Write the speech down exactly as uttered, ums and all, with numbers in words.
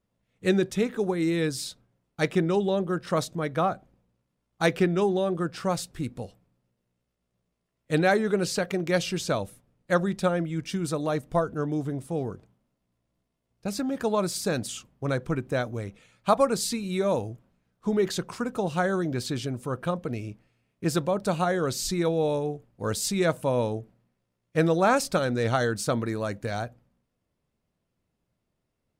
And the takeaway is, I can no longer trust my gut. I can no longer trust people. And now you're going to second guess yourself every time you choose a life partner moving forward. Doesn't make a lot of sense when I put it that way. How about a C E O who makes a critical hiring decision for a company, is about to hire a C O O or a C F O, and the last time they hired somebody like that,